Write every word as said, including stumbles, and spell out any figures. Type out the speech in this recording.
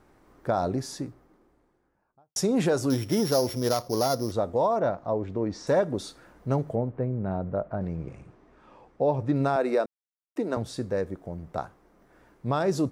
cálice. Assim, Jesus diz aos miraculados agora, aos dois cegos, não contem nada a ninguém. Ordinariamente não se deve contar, mas o